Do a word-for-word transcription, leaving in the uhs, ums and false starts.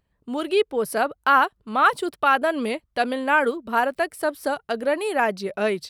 मुर्गी पोसब आ माछ उत्पादन मे तमिलनाडु भारतक सबसँ अग्रणी राज्य अछि।